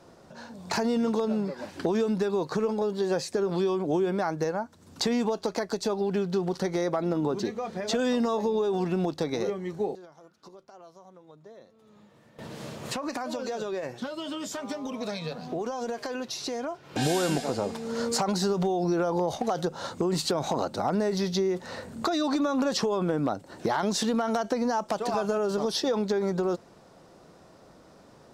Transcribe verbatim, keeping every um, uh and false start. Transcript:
다니는 건 오염되고 그런 거 자식들은 오염, 오염이 안 되나? 저희부터 깨끗이 하고 우리도 못하게 맞는 거지. 저희는 하고 왜 우리는 못하게 해? 오염이고. 그거 따라서 하는 건데. 저기 단속이야 저게. 저도 저기 쌍창 부리고 다니잖아. 오라 그럴까 일로 취재해라? 뭐해 먹고 살아? 상수도 보호기라고 허가도 음식점 허가도 안 내주지. 그 여기만 그래 좋으면만 양수리만 갔다 그냥 아파트가 들어서고 수영장이 들어.